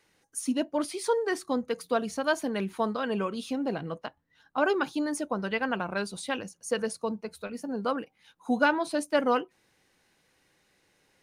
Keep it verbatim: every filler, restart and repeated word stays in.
Si de por sí son descontextualizadas en el fondo, en el origen de la nota, ahora imagínense cuando llegan a las redes sociales, se descontextualizan el doble. Jugamos este rol